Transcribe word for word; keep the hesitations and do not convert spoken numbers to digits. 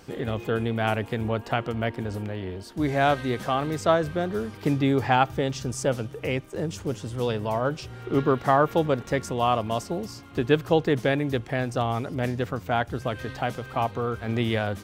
You know, if they're pneumatic and what type of mechanism they use. We have the economy size bender. It can do half inch and seventh eighth inch, which is really large. Uber powerful, but it takes a lot of muscles. The difficulty of bending depends on many different factors like the type of copper and the uh,